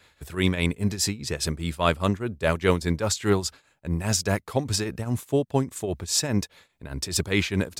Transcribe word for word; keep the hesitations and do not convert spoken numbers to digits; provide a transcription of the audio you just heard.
The three main indices, S and P five hundred, Dow Jones Industrials, and Nasdaq Composite down four point four percent in anticipation of